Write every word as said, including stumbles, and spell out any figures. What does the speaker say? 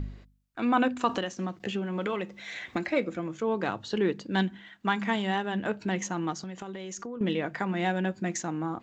man uppfattar det som att personen mår dåligt. Man kan ju gå fram och fråga, absolut. Men man kan ju även uppmärksamma, som ifall det är i skolmiljö, kan man ju även uppmärksamma